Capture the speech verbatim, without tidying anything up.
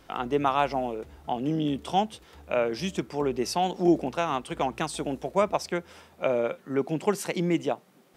un démarrage en, en une minute trente euh, juste pour le descendre, ou au contraire un truc en quinze secondes. Pourquoi? Parce que euh, le contrôle serait immédiat.